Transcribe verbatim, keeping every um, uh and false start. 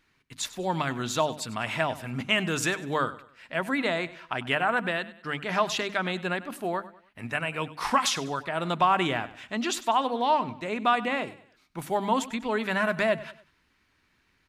It's for my results and my health, and man, does it work. Every day, I get out of bed, drink a health shake I made the night before, and then I go crush a workout in the Body app and just follow along day by day. Before most people are even out of bed,